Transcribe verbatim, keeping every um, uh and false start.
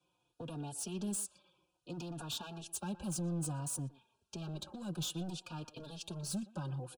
oder Mercedes, in dem wahrscheinlich zwei Personen saßen, der mit hoher Geschwindigkeit in Richtung Südbahnhof